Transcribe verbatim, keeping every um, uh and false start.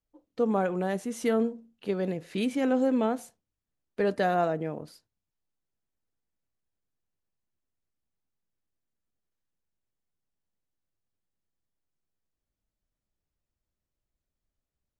tomar una decisión que beneficie a los demás, pero te haga daño a vos.